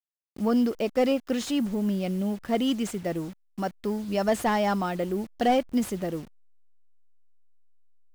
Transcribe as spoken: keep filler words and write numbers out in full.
ಒಂದು ಎಕರೆ ಕೃಷಿ ಭೂಮಿಯನ್ನು ಖರೀದಿಸಿದರು ಮತ್ತು ವ್ಯವಸಾಯ ಮಾಡಲು ಪ್ರಯತ್ನಿಸಿದರು.